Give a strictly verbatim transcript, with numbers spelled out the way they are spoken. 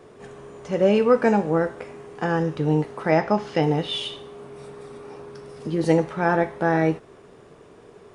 Today we're going to work on doing a crackle finish using a product by